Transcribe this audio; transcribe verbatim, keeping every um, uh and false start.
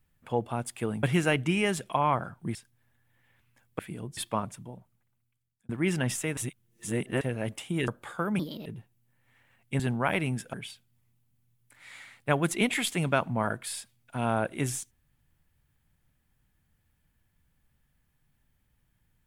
Pol Pot's killing. But his ideas are responsible. The reason I say this is that his ideas are permeated in writings of others. Now, what's interesting about Marx uh, is